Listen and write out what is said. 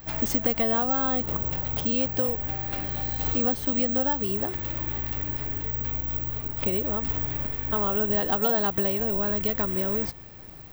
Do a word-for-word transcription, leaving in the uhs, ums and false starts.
Que si te quedabas quieto, ibas subiendo la vida. Creo, vamos. Vamos, hablo de la, hablo de la Play dos, igual aquí ha cambiado eso.